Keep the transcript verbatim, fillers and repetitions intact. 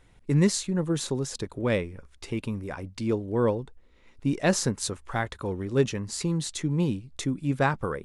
In this universalistic way of taking the ideal world, the essence of practical religion seems to me to evaporate.